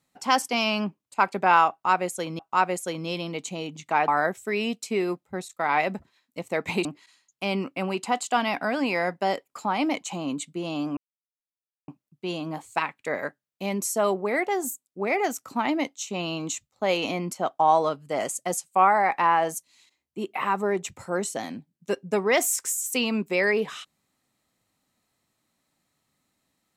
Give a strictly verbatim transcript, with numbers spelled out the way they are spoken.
testing, talked about obviously, obviously needing to change guidelines are free to prescribe if they're patient. And, and we touched on it earlier, but climate change being, being a factor. And so where does, where does climate change play into all of this as far as the average person? The, the risks seem very high.